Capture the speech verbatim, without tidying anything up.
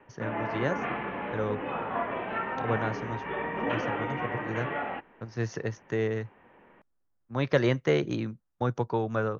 hace unos días, pero bueno, hace unos, una semana fue en realidad. Entonces, este, muy caliente y muy poco húmedo